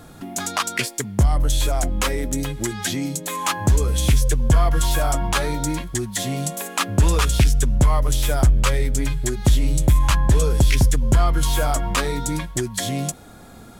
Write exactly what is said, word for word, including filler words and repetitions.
It's the barbershop, baby, with G. Bush. It's the barbershop, baby, with G. Bush. It's the barbershop, baby, with G. Bush. It's the barbershop, baby, with G.